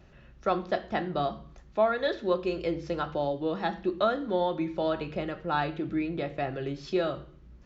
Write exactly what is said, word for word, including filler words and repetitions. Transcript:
From September, foreigners working in Singapore will have to earn more before they can apply to bring their families here